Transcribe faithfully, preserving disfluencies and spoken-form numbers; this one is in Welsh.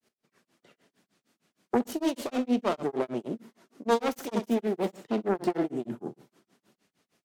Wyt ti eisiau i ni feddwl am un, neu oes gen ti rywbeth penodol iddyn nhw?